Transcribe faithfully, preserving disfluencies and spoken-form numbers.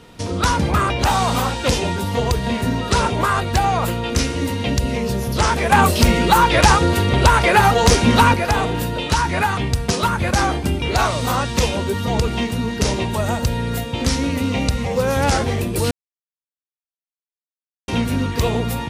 Lock my door, my door before you. Lock my door. Lock it out, lock it out, lock it out, lock it out, lock it out, lock it out. Lock my door before you go away. Where, where you go?